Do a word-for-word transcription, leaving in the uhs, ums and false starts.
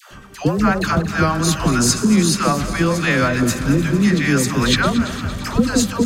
Total katliam sonrası New South Wales eyaletinde dün gece yazılacak protesto